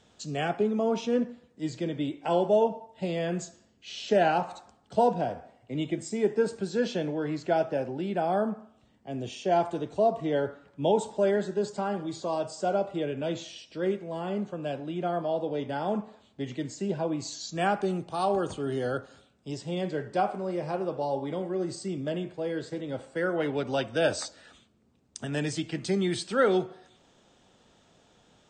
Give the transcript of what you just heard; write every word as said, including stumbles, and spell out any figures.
Snapping motion is going to be elbow, hands, shaft, club head. And you can see at this position where he's got that lead arm and the shaft of the club here, most players at this time, we saw it set up. He had a nice straight line from that lead arm all the way down. But you can see how he's snapping power through here. His hands are definitely ahead of the ball. We don't really see many players hitting a fairway wood like this. And then as he continues through,